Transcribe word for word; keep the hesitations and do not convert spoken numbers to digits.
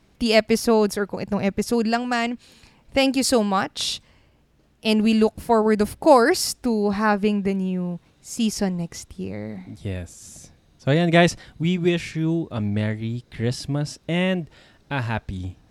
the episodes or kung itong episode lang man. Thank you so much. And we look forward, of course, to having the new season next year. Yes. So ayan guys, we wish you a Merry Christmas and a Happy